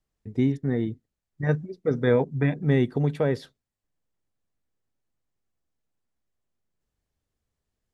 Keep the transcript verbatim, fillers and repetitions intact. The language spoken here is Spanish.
Disney. Netflix, pues veo, ve- me dedico mucho a eso.